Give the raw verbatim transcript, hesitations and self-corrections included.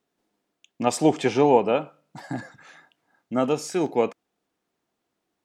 На слух тяжело, да? Надо ссылку от